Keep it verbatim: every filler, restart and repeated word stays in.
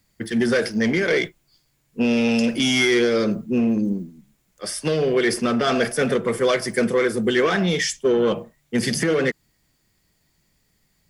быть обязательной мерой и основывались на данных Центра профилактики и контроля заболеваний, что инфицирование